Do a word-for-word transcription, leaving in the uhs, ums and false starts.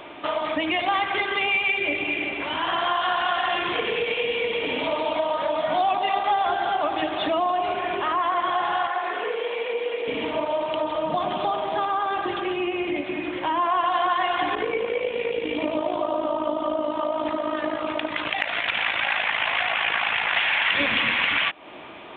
Sing it like you mean it. I need more. More of your love, more of your joy. I need more. One more time we need it. I need more.